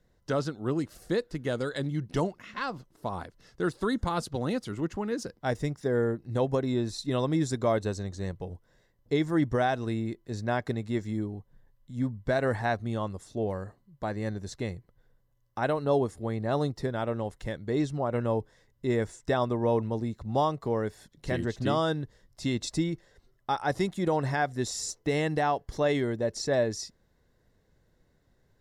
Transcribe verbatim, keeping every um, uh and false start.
doesn't really fit together, and you don't have five. There's three possible answers. Which one is it? I think there nobody is, you know, let me use the guards as an example. Avery Bradley is not going to give you, you better have me on the floor by the end of this game. I don't know if Wayne Ellington, I don't know if Kent Bazemore, I don't know if down the road Malik Monk or if Kendrick T H T. Nunn, T H T. I, I think you don't have this standout player that says,